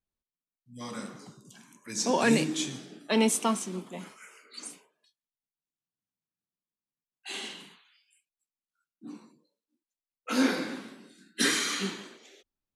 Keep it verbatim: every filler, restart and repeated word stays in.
Signora Presidente. Oh, un, un instant, s'il vous plaît.